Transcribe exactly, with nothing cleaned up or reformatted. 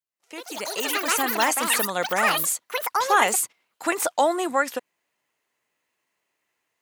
fifty to eighty percent less than similar brands. Plus, Quince only works with